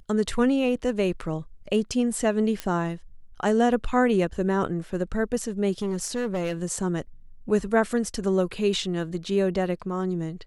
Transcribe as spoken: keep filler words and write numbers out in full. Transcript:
On the twenty-eighth of April, eighteen seventy-five, I led a party up the mountain for the purpose of making a survey of the summit with reference to the location of the geodetic monument.